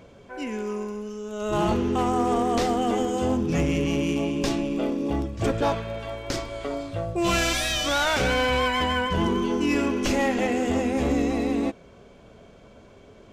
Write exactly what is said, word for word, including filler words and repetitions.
You love me. Chop chop. Whisper you care.